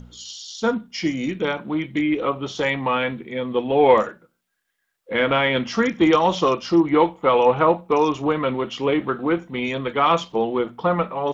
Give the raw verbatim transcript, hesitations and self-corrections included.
sent ye that we be of the same mind in the Lord. And I entreat thee also, true yokefellow, help those women which labored with me in the gospel, with Clement also